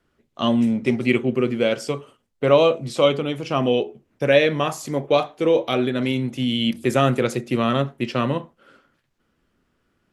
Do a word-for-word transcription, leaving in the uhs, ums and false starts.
ha un tempo di recupero diverso, però di solito noi facciamo tre, massimo quattro allenamenti pesanti alla settimana, diciamo,